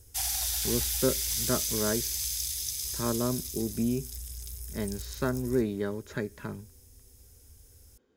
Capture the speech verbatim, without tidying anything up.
roasted duck rice, talam ubi, and Shan Rui Yao Cai Tang.